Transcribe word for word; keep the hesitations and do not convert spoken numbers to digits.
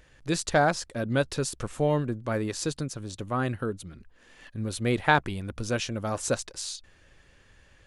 This task Admetus performed by the assistance of his divine herdsman, and was made happy in the possession of Alcestis.